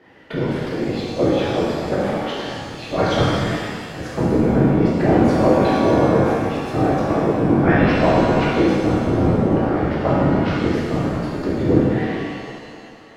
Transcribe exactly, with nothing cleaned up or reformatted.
durfte ich euch heute wieder vorstellen. Ich weiß schon, es kommt immer nicht ganz häufig vor, dass ich Zeit habe, um eine spannende Gesprächspartnerin oder einen spannenden Gesprächspartner zu interviewen.